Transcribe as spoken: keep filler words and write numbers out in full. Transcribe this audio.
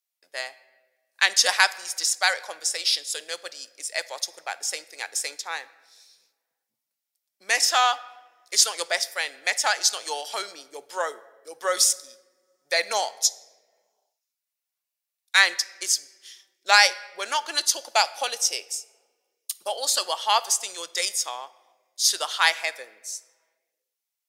there. And to have these disparate conversations so nobody is ever talking about the same thing at the same time. Meta is not your best friend. Meta is not your homie, your bro, your broski. They're not. And it's like, we're not going to talk about politics, but also we're harvesting your data to the high heavens.